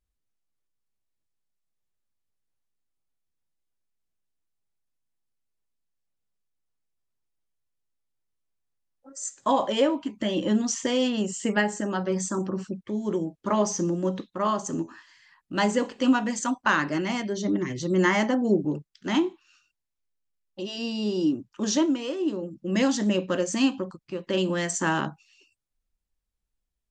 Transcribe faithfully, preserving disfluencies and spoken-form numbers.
Ó, eu que tenho, eu não sei se vai ser uma versão para o futuro próximo, muito próximo, mas eu que tenho uma versão paga, né, do Gemini. Gemini é da Google, né? E o Gmail, o meu Gmail, por exemplo, que eu tenho essa